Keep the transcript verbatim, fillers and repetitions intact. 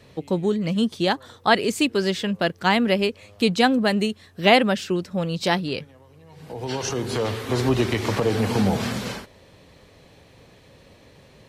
को कबूल नहीं किया और इसी पोजीशन पर कायम रहे कि जंग बंदी गैर मशरूत होनी चाहिए।